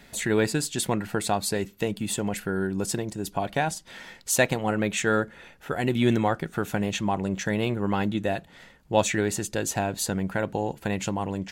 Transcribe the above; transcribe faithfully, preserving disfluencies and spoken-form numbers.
Street Oasis, just wanted to first off say thank you so much for listening to this podcast. Second, wanted to make sure for any of you in the market for financial modeling training, remind you that Wall Street Oasis does have some incredible financial modeling